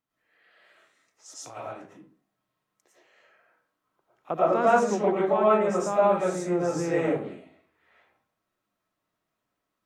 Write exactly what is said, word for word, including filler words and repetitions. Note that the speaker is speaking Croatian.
spaliti. Atlantičko oblikovanje nastavlja se i na Zemlji.